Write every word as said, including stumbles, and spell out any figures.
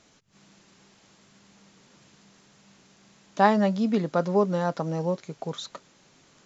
тайна гибели подводной атомной лодки курск